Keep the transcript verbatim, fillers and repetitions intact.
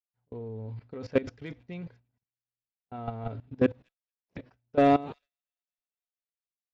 So cross-site scripting uh, that the